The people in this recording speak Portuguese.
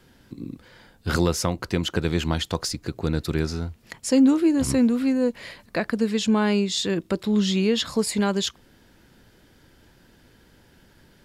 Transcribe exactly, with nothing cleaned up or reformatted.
relação que temos cada vez mais tóxica com a natureza? Sem dúvida, hum. sem dúvida. Há cada vez mais patologias relacionadas